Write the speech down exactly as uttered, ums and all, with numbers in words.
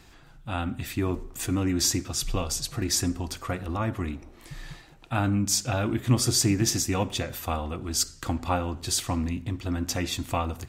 Um, if you're familiar with C plus plus, it's pretty simple to create a library. And uh, we can also see this is the object file that was compiled just from the implementation file of the